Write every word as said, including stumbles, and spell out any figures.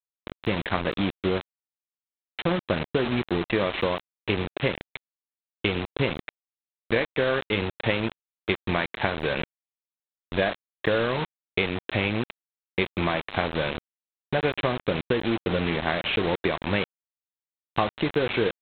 健康的意思。穿粉色衣服就要说 in pink, in pink. That girl in pink is my cousin. That girl in pink is my cousin. 那个穿粉色衣服的女孩是我表妹。好，接着是